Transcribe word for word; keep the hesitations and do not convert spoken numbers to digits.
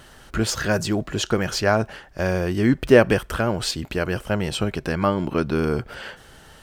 plus radio, plus commercial. Euh, il y a eu Pierre Bertrand aussi. Pierre Bertrand, bien sûr, qui était membre de